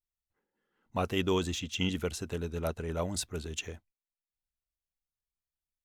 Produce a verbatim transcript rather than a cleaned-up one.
Matei douăzeci și cinci, versetele de la trei la unsprezece.